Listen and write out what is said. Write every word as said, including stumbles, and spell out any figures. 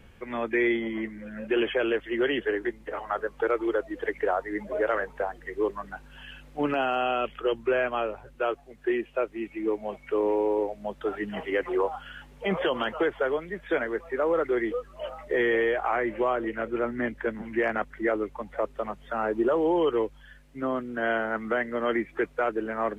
Sono dei, delle celle frigorifere, quindi a una temperatura di tre gradi, quindi chiaramente anche con un, un problema dal punto di vista fisico molto, molto significativo. Insomma, in questa condizione questi lavoratori eh, ai quali naturalmente non viene applicato il contratto nazionale di lavoro, non eh, vengono rispettate le norme